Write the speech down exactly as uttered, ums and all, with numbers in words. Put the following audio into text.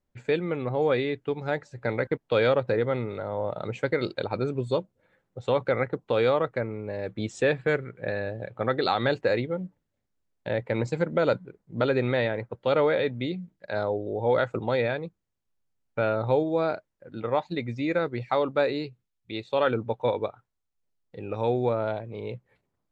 الفيلم ان هو ايه، توم هانكس كان راكب طياره تقريبا، هو مش فاكر الاحداث بالظبط، بس هو كان راكب طياره، كان آه، بيسافر، آه، كان راجل اعمال تقريبا، آه، كان مسافر بلد بلد ما يعني، فالطياره وقعت بيه، آه، وهو وقع في الميه يعني. فهو اللي راح لجزيره بيحاول بقى ايه، بيصارع للبقاء بقى، اللي هو يعني